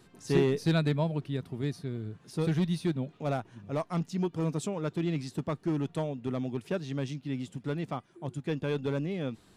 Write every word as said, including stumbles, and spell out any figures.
C'est l'un des membres qui a trouvé ce, ce, ce judicieux nom. Voilà. Alors un petit mot de présentation, l'atelier n'existe pas que le temps de la montgolfiade, j'imagine qu'il existe toute l'année, enfin en tout cas une période de l'année.